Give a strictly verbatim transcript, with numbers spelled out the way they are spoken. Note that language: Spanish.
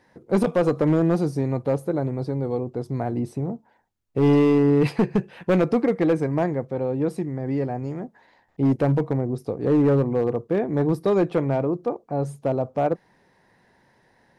Eso pasa también, no sé si notaste, la animación de Boruto es malísima. Y bueno, tú creo que lees el manga, pero yo sí me vi el anime y tampoco me gustó. Y ahí yo lo dropé. Me gustó, de hecho, Naruto hasta la parte